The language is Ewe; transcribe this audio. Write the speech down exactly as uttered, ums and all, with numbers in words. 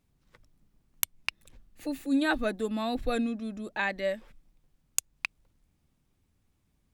Fufu nye ʋedomawo ƒe nuɖuɖu aɖe.